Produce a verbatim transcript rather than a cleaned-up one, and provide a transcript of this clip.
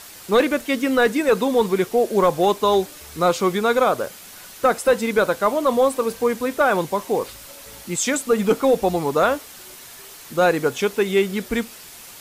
Ну а, ребятки, один на один, я думаю, он бы легко уработал нашего Винограда. Так, кстати, ребята, кого на монстров из Poppy Playtime он похож? Если честно, ни до кого, по-моему, да? Да, ребят, что-то я не при...